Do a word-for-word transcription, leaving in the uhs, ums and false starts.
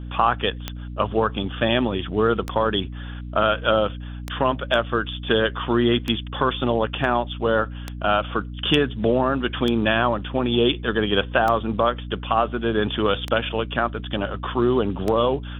pockets of working families. We're the party uh, of Trump efforts to create these personal accounts where uh, for kids born between now and twenty-eight, they're going to get a thousand bucks deposited into a special account that's going to accrue and grow